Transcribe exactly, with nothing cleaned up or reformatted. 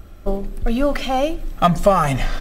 Are you okay? I'm fine.